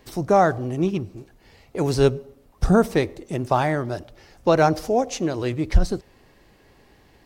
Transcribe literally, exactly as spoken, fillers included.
Garden in Eden. It was a perfect environment. But unfortunately, because of